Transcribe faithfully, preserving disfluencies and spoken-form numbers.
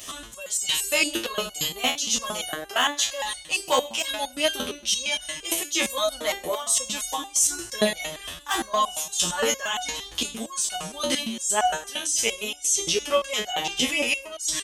vai ser feito pela internet de maneira prática em qualquer momento do dia, efetivando o negócio de forma instantânea. A nova funcionalidade, que busca modernizar a transferência de propriedade de veículos,